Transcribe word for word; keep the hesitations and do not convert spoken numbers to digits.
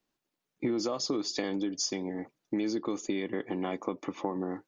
He was also a standards singer, musical theatre and nightclub performer.